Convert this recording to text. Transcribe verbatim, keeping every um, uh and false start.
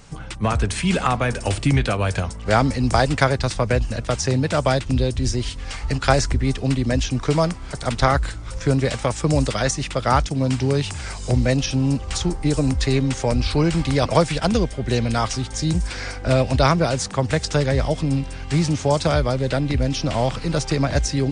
wartet viel Arbeit auf die Mitarbeiter. Wir haben in beiden Caritas-Verbänden etwa zehn Mitarbeitende, die sich im Kreisgebiet um die Menschen kümmern. Am Tag führen wir etwa fünfunddreißig Beratungen durch, um Menschen zu ihren Themen von Schulden, die ja häufig andere Probleme nach sich ziehen. Und da haben wir als Komplexträger ja auch einen riesen Vorteil, weil wir dann die Menschen auch in das Thema Erziehung,